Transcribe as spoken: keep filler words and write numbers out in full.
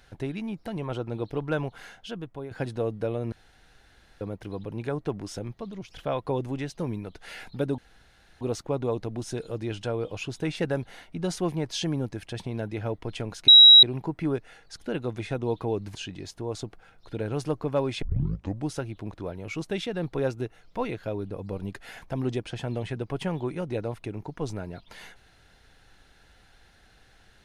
tej linii, to nie ma żadnego problemu, żeby pojechać do oddalonych kilometrów Obornik autobusem. Podróż trwa około dwadzieścia minut. Według rozkładu autobusy odjeżdżały o szósta siedem i dosłownie trzy minuty wcześniej nadjechał pociąg z kierunku Piły, z którego wysiadło około trzydzieści osób, które rozlokowały się w autobusach i punktualnie o szósta siedem pojazdy pojechały do Obornik. Tam ludzie przesiądą się do pociągu i odjadą w kierunku Poznania.